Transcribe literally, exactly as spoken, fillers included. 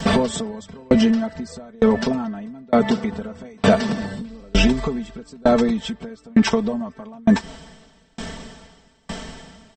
Kosovo o sprovođenju Ahtisarijevog plana i mandatu Petera Fejta. Milorad Živković, predsjedavajući predstavničkog doma parlamenta.